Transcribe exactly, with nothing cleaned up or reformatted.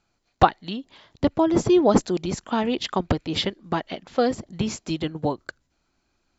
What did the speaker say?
Partly, the policy was to discourage competition but at first this didn't work.